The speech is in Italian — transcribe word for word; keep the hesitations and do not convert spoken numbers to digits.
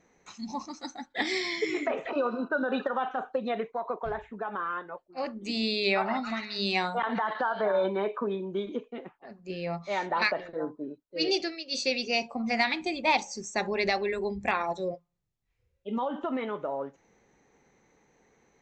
Beh, sì, io mi sono ritrovata a spegnere il fuoco con l'asciugamano, quindi Oddio, vabbè, mamma mia. è andata bene, quindi Oddio. è Ma andata così, quindi sì. tu mi dicevi che è completamente diverso il sapore da quello comprato? È molto meno dolce.